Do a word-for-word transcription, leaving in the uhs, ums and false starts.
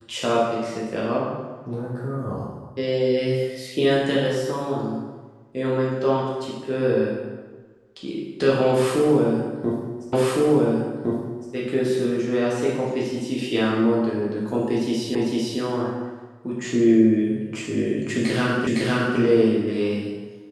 chat, et cetera. D'accord. Et ce qui est intéressant, heu et en même temps un petit peu, heu, qui te rend fou, heu, fou, heu, c'est que ce jeu est assez compétitif. Il y a un mode de de compétition compétition, heu, où tu tu tu grimpes tu grimpes les les